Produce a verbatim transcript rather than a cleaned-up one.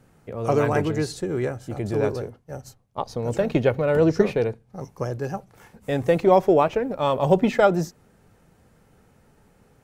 you know, other, other languages. languages too, yes. You absolutely. can do that too. Yes. Awesome. Well, That's thank right. you, Jeffman. I really sure. appreciate it. I'm glad to help. And thank you all for watching. Um, I hope you try out these